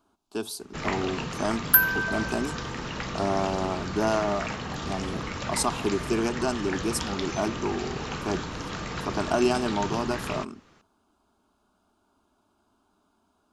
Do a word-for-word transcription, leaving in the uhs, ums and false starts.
تفصل او فاهم وتنام تاني. آه ده يعني اصح بكتير جدا للجسم وللقلب وكده. فكان قال يعني الموضوع ده ف